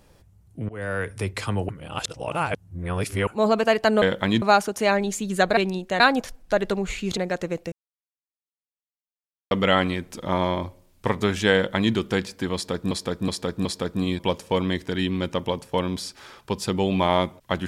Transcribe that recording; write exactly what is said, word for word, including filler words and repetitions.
where they come away Mohla by tady ta nová sociální síť zabránit, bránit tady tomu šíření negativity? Zabránit, uh, protože ani doteď ty ostatní, ostatní, ostatní, ostatní platformy, které Meta Platforms pod sebou má, ať už